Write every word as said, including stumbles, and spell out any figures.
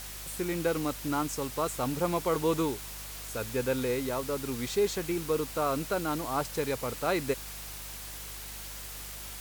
Cylinder ಮತ್ ನಾನ್ ಸ್ವಲ್ಪ ಸಂಭ್ರಮ ಪಡ್ಬೋದು. ಸದ್ಯದಲ್ಲೇ ಯಾವ್ದಾದ್ರೂ ವಿಶೇಷ ಡೀಲ್ ಬರುತ್ತಾ ಅಂತ ನಾನು ಆಶ್ಚರ್ಯ ಪಡ್ತಾ ಇದ್ದೆ.